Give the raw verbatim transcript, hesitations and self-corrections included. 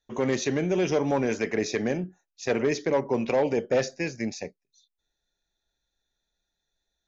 El coneixement de les hormones de creixement serveix per al control de pestes d'insectes.